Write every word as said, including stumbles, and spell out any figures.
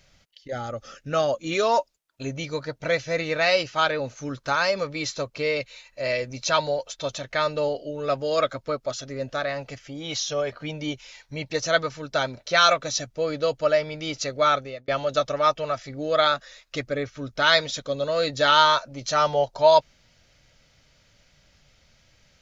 Chiaro. No, io le dico che preferirei fare un full time, visto che eh, diciamo sto cercando un lavoro che poi possa diventare anche fisso e quindi mi piacerebbe full time. Chiaro che se poi dopo lei mi dice, guardi, abbiamo già trovato una figura che per il full time secondo noi già diciamo copre